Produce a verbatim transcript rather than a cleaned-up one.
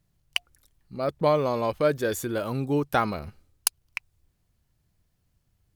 Mekpɔ lɔlɔ̃ ƒe dzesi le ŋgó tame.